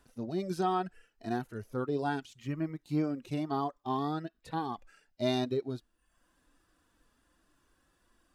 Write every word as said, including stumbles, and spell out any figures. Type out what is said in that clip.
the wings on, and after thirty laps, Jimmy McEwen came out on top, and it was